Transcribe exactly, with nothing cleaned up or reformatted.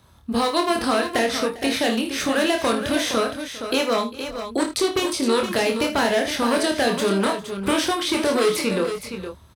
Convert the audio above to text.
ভগবধর তার শক্তিশালী সুরেলা কণ্ঠস্বর এবং উচ্চ পিচ নোট গাইতে পারার সহজতার জন্য প্রশংসিত হয়েছিল।